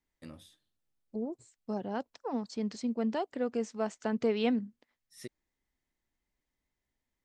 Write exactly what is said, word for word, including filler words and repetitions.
menos. Uf, barato. Ciento cincuenta creo que es bastante bien. Sí,